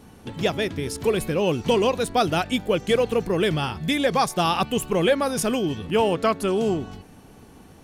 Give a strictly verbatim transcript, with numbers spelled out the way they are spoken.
Diabetes, colesterol, dolor de espalda y cualquier otro problema. Dile basta a tus problemas de salud. Yo, doctor Wu.